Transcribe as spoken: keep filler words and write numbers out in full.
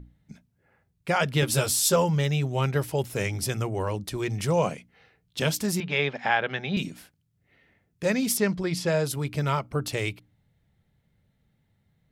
God gives us so many wonderful things in the world to enjoy, just as he gave Adam and Eve. Then he simply says we cannot partake